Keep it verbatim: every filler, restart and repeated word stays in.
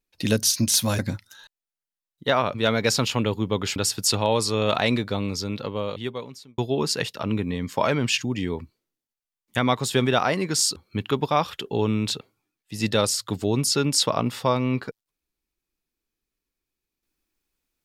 die letzten zwei Tage. Ja, wir haben ja gestern schon darüber gesprochen, dass wir zu Hause eingegangen sind, aber hier bei uns im Büro ist echt angenehm, vor allem im Studio. Ja, Markus, wir haben wieder einiges mitgebracht und wie Sie das gewohnt sind zu Anfang,